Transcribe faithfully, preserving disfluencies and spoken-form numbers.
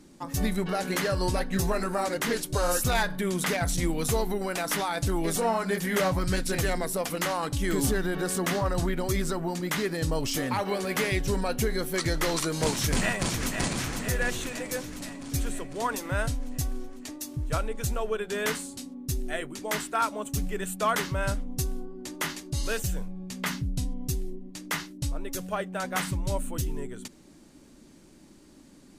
Leave you black and yellow like you run around in Pittsburgh. Slap dudes gas you, it's over when I slide through. It's on if you ever mention damn myself an on cue. Consider this a warning, we don't ease up when we get in motion. I will engage when my trigger finger goes in motion. Hey, hey, hear that shit, nigga? It's just a warning, man. Y'all niggas know what it is. Hey, we won't stop once we get it started, man. Listen, my nigga Python got some more for you niggas.